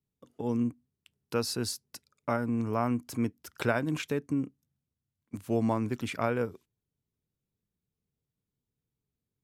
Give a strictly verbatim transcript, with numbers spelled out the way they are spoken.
Und das ist ein Land mit kleinen Städten, wo man wirklich alle